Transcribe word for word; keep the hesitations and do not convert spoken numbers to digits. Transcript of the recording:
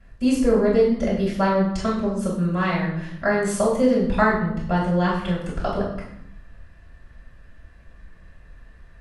These beribboned and beflowered tumbrils of mire are insulted and pardoned by the laughter of the public.